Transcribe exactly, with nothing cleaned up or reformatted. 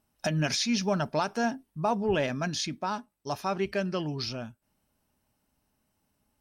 En Narcís Bonaplata va voler emancipar la fàbrica andalusa.